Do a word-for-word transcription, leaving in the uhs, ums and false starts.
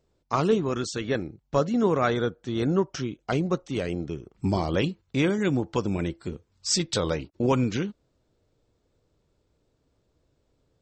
அலைவரிசை எண் பதினோராயிரத்து எண்ணூற்றி ஐம்பத்தி ஐந்து. மாலை ஏழு முப்பது மணிக்கு சிற்றலை ஒன்று